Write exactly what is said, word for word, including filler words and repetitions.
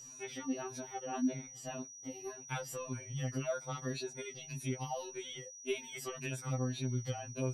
Sure, we also have it on there, so there you go. Absolutely. Yeah, go to our collaborations page. You can see all the eighty sort of business collaboration we've done. Those